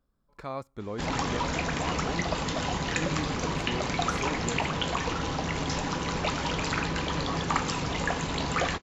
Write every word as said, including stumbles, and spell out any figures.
Podcast beleuchten wir, warum Meditation so wirkt.